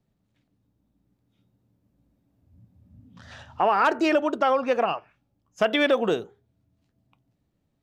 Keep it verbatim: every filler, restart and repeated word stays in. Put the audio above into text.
அவன் ஆர்டிஐயில் போட்டு தகவல் கேட்குறான், சர்டிஃபிகேட்டை கொடு.